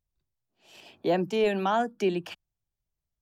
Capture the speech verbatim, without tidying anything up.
Jamen, det er jo en meget delikat